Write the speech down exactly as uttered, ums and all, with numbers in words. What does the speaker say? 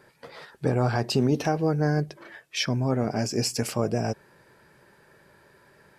به راحتی میتواند شما را از استفاده از